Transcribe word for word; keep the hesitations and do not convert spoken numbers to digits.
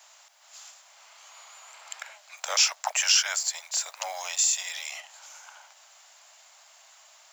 даша путешественница новые серии